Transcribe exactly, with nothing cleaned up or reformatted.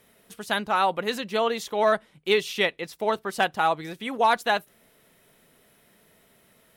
percentile, but his agility score is shit. It's fourth percentile because if you watch that